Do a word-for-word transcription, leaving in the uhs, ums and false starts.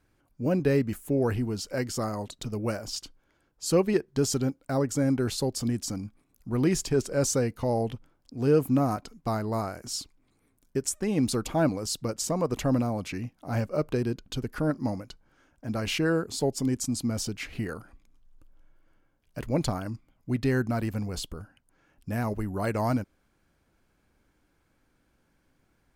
One day before he was exiled to the West, Soviet dissident Alexander Solzhenitsyn released his essay called Live Not by Lies. Its themes are timeless, but some of the terminology I have updated to the current moment, and I share Solzhenitsyn's message here. At one time, we dared not even whisper. Now we write on and